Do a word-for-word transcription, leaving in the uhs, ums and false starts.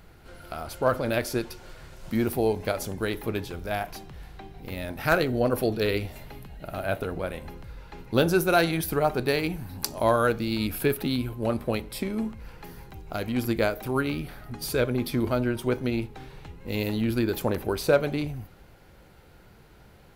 Uh, sparkling exit, beautiful, got some great footage of that, and had a wonderful day uh, at their wedding. Lenses that I use throughout the day are the fifty one point two. I've usually got three seventy-two hundreds with me, and usually the twenty-four seventy.